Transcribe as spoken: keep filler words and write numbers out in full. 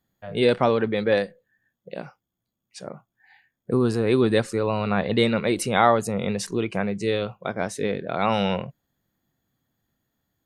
Yeah, it probably would have been bad. Yeah. So it was a, it was definitely a long night. And then them eighteen hours in, in the Saluda County Jail, like I said, I don't